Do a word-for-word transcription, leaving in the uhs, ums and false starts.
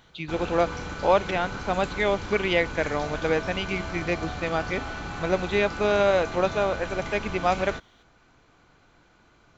चीज़ों को थोड़ा और ध्यान से समझ के और फिर रिएक्ट कर रहा हूँ। मतलब ऐसा नहीं कि सीधे गुस्से में आके, मतलब मुझे अब थोड़ा सा ऐसा लगता है कि दिमाग मेरा